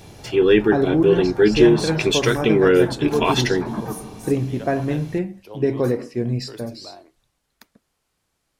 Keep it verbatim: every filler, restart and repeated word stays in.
He labored by building bridges, constructing roads, and fostering health. Principalmente de coleccionistas.